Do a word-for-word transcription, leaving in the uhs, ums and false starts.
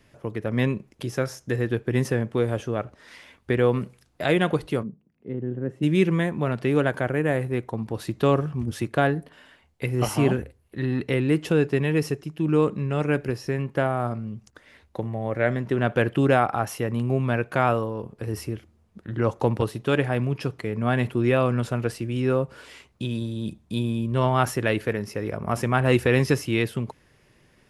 porque también quizás desde tu experiencia me puedes ayudar. Pero mm, hay una cuestión. El recibirme, bueno, te digo, la carrera es de compositor musical, es Ajá. decir, el, el hecho de tener ese título no representa mm, como realmente una apertura hacia ningún mercado, es decir, los compositores hay muchos que no han estudiado, no se han recibido y, y no hace la diferencia, digamos, hace más la diferencia si es un